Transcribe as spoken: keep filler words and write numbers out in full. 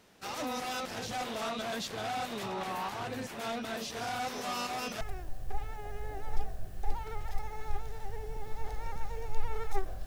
ما شاء الله ما شاء الله عرسنا ما شاء الله.